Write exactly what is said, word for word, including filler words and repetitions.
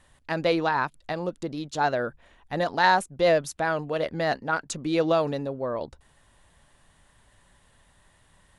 And they laughed and looked at each other, and at last Bibbs found what it meant not to be alone in the world.